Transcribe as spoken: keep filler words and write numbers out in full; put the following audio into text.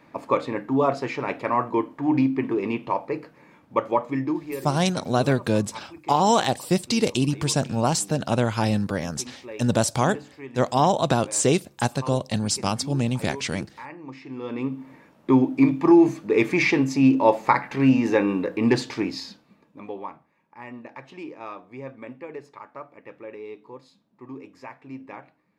Of course, in a two-hour session, I cannot go too deep into any topic. But what we'll do here... Fine leather goods, all at fifty to eighty percent less than other high-end brands. And the best part? They're all about safe, ethical, and responsible manufacturing. And machine learning to improve the efficiency of factories and industries, number one. And actually, uh, we have mentored a startup at Applied A I course to do exactly that.